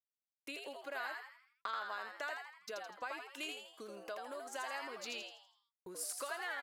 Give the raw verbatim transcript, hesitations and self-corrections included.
ती उपरांत आवांतांत जगपाइतली गुंतवणूक जाल्या म्हजी, हुस्को ना.